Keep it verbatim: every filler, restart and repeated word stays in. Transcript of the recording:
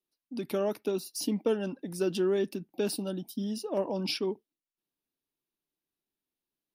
The characters' simple and exaggerated personalities are on show.